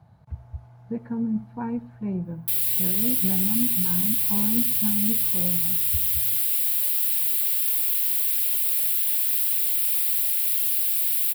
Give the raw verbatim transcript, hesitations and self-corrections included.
They come in five flavors: cherry, lemon, lime, orange and licorice.